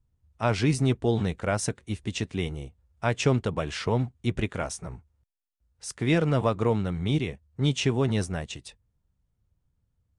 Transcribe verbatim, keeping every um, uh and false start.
О жизни полной красок и впечатлений, о чем-то большом и прекрасном. Скверно в огромном мире ничего не значить.